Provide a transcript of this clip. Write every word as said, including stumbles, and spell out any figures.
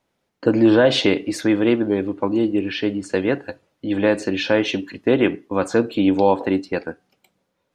Надлежащее и своевременное выполнение решений Совета является решающим критерием в оценке его авторитета.